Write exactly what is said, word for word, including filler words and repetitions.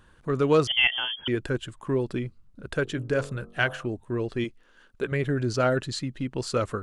For there was a touch of cruelty, a touch of definite, actual cruelty, that made her desire to see people suffer.